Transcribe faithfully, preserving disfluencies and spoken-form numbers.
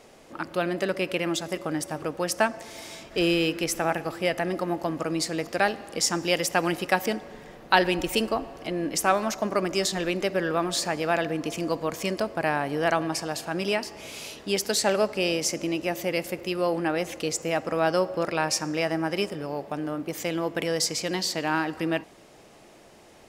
Actualmente lo que queremos hacer con esta propuesta, eh, que estaba recogida también como compromiso electoral, es ampliar esta bonificación al veinticinco por ciento. En, estábamos comprometidos en el veinte por ciento, pero lo vamos a llevar al veinticinco por ciento para ayudar aún más a las familias. Y esto es algo que se tiene que hacer efectivo una vez que esté aprobado por la Asamblea de Madrid. Luego, cuando empiece el nuevo periodo de sesiones, será el primer